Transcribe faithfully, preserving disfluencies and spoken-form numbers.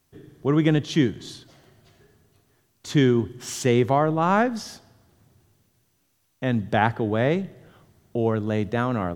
What are we going to choose? To save our lives and back away, or lay down our